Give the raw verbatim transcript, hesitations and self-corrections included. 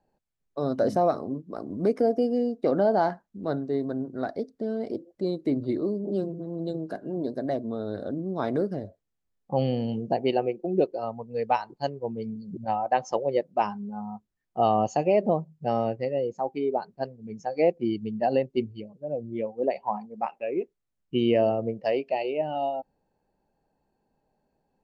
Ờ, tại sao bạn bạn biết cái, cái, cái chỗ đó ta? Mình thì mình lại ít ít đi tìm hiểu nhưng nhưng cảnh những cảnh đẹp mà ở ngoài nước này. Ừm, tại vì là mình cũng được ờ, một người bạn thân của mình ờ, đang sống ở Nhật Bản uh, ở Saget thôi. Ờ, thế này sau khi bạn thân của mình Saget thì mình đã lên tìm hiểu rất là nhiều với lại hỏi người bạn đấy thì ờ, mình thấy cái ờ,